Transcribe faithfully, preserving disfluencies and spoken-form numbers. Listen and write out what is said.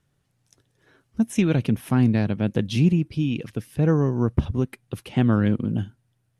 Let's see what I can find out about the G D P of the Federal Republic of Cameroon.